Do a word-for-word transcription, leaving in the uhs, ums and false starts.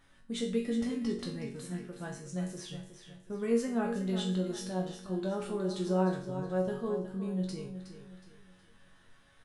We should be contented to make the sacrifices necessary for raising our condition to the status called out for as desirable by the whole community.